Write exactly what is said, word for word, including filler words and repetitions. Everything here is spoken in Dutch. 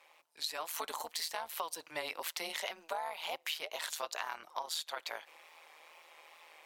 zelf voor de groep te staan? Valt het mee of tegen? En waar heb je echt wat aan als starter?